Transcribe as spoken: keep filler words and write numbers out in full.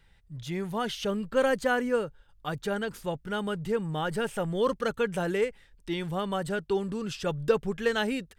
जेव्हा शंकराचार्य अचानक स्वप्नामध्ये माझ्यासमोर प्रकट झाले तेव्हा माझ्या तोंडून शब्द फुटले नाहीत.